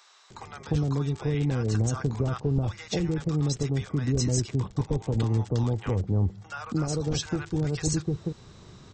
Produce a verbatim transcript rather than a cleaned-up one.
Ponadto ima i nacrt zakona o liječenju neplodnosti biomedicinski potpomognutom oplodnjom. Narodna skupština Republike Srpske